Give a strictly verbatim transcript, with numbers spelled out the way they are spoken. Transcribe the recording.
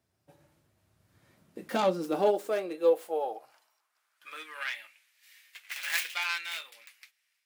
that causes the whole thing to go forward, to move around. And I had to buy another one.